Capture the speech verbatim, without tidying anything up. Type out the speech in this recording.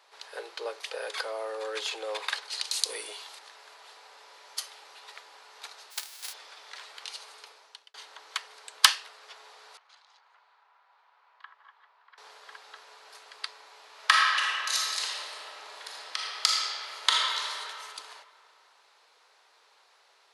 and plug back our original Wii.